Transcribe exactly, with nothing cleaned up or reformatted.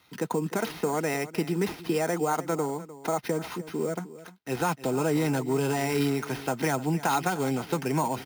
con persone che di mestiere guardano proprio al futuro. Esatto, allora io inaugurerei questa prima puntata con il nostro primo ospite.